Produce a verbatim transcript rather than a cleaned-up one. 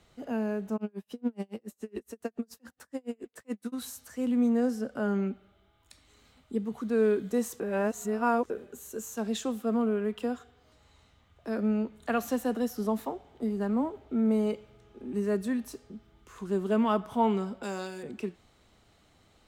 heu, dans le film et c'est cette atmosphère très très douce, très lumineuse, hem, il y a beaucoup de d'espace et ra ça ça réchauffe vraiment le le cœur. Hem, alors ça s'adresse aux enfants, évidemment, mais les adultes pourraient vraiment apprendre, heu, quel